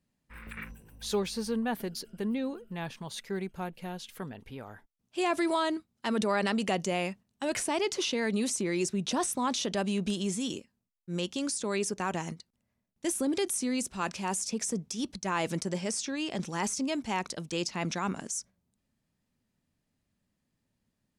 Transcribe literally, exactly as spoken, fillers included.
Sources and Methods, the new national security podcast from N P R. Hey everyone, I'm Adora Namigadde. I'm excited to share a new series we just launched at W B E Z, Making Stories Without End. This limited series podcast takes a deep dive into the history and lasting impact of daytime dramas.